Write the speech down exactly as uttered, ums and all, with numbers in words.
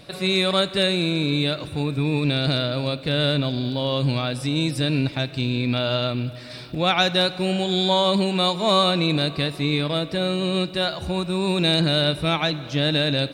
كثيرة يأخذونها وكان الله عزيزا حكيما وعدكم الله مغانم كثيرة تأخذونها فعجل لكم